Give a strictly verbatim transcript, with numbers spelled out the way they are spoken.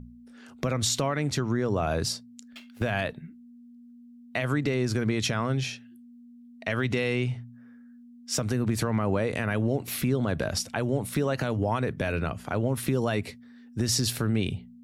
But I'm starting to realize that every day is going to be a challenge. Every day, something will be thrown my way, and I won't feel my best. I won't feel like I want it bad enough. I won't feel like this is for me.